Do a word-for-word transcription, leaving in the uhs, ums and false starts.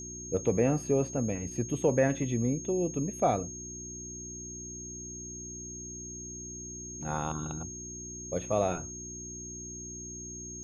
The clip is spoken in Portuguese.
Eu tô bem ansioso também. Se tu souber antes de mim, tu, tu me fala. Ah, pode falar.